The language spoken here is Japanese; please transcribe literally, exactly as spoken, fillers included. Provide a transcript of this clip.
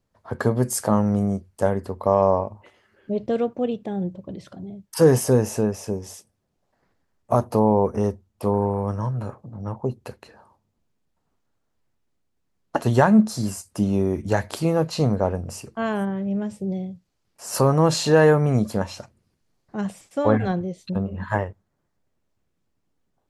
博物館見に行ったりとか、メトロポリタンとかですかね。そうです、そうです、そうです、そうです。あと、えっと、なんだろうな、何個行ったっけな。あと、ヤンキースっていう野球のチームがあるんですよ。ああ、ありますね。その試合を見に行きました。あ、そう親なんですね。と一緒に、はい。